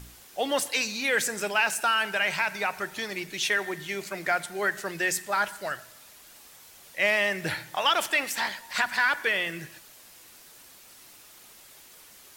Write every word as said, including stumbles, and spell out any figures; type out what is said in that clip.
Almost a year since the last time that I had the opportunity to share with you from God's Word from this platform. And a lot of things ha- have happened